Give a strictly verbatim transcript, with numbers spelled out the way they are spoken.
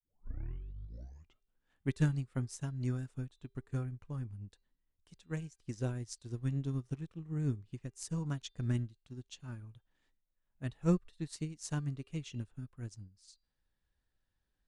Returning from some new effort to procure employment, Kit raised his eyes to the window of the little room he had so much commended to the child, and hoped to see some indication of her presence.